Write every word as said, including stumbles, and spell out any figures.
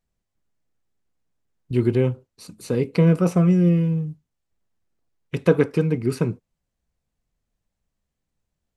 Yo creo. S- ¿Sabéis qué me pasa a mí de esta cuestión de que usan